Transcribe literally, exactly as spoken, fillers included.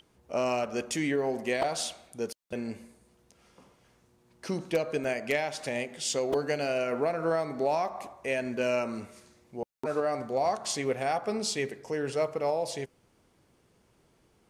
Uh, the two-year-old gas that's been cooped up in that gas tank. So we're gonna run it around the block, and um, we'll run it around the block, see what happens, see if it clears up at all, see if